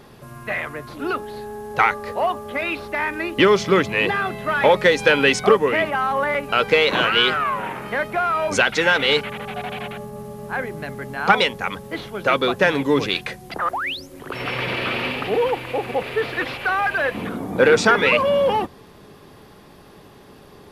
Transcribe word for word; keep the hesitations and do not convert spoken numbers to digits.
There, it's loose. Tak. Okay, Stanley. Już luźny. Okej, Stanley, spróbuj. Okej, Ali. Zaczynamy. Pamiętam. To był ten guzik. Ruszamy.